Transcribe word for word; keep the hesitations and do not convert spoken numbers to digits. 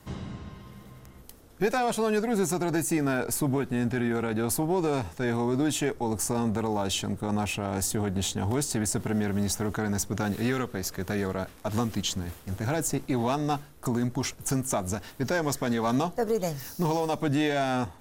Вітаю вас, шановні друзі, це традиційне суботнє інтерв'ю Радіо Свобода та його ведучий Олександр Лащенко. Наша сьогоднішня гостя, віце-прем'єр-міністр України з питань європейської та євроатлантичної інтеграції Іванна Климпуш-Цинцадзе. Вітаємо вас, пані Іванно. Добрий день. Ну, головна подія